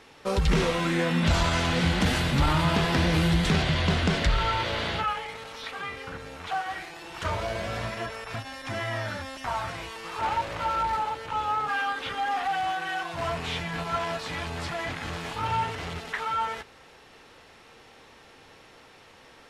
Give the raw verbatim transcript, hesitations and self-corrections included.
Blow your mind, mind.